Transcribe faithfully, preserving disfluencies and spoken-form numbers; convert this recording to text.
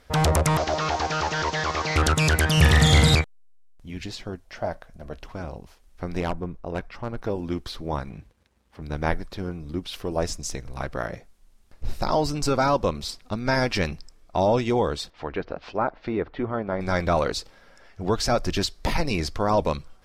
You just heard track number twelve from the album Electronica Loops one from the Magnatune Loops for Licensing library. Thousands of albums, imagine, all yours for just a flat fee of two hundred ninety-nine dollars. It works out to just pennies per album.